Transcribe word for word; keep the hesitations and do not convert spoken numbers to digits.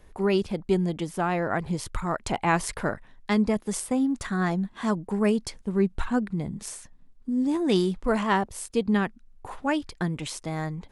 great had been the desire on his part to ask her, and at the same time how great the repugnance. Lily, perhaps, did not quite understand.